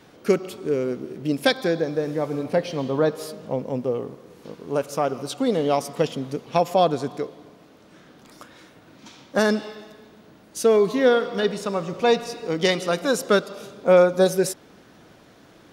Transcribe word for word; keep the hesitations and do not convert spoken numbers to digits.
could uh, be infected, and then you have an infection on the red, on, on the left side of the screen, and you ask the question, how far does it go? And so here, maybe some of you played uh, games like this, but uh, there's this